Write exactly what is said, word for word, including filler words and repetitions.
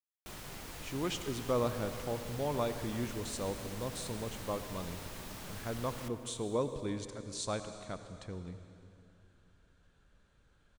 She wished Isabella had talked more like her usual self and not so much about money, and had not looked so well pleased at the sight of Captain Tilney.